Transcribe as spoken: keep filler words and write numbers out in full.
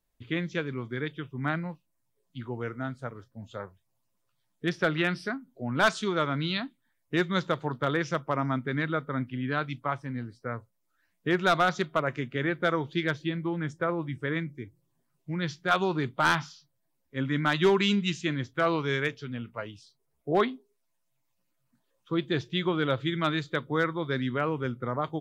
Vigencia de los derechos humanos y gobernanza responsable. Esta alianza con la ciudadanía es nuestra fortaleza para mantener la tranquilidad y paz en el Estado. Es la base para que Querétaro siga siendo un Estado diferente, un Estado de paz, el de mayor índice en Estado de Derecho en el país. Hoy soy testigo de la firma de este acuerdo derivado del trabajo